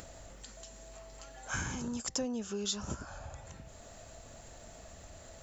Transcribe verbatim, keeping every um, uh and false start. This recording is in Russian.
никто не выжил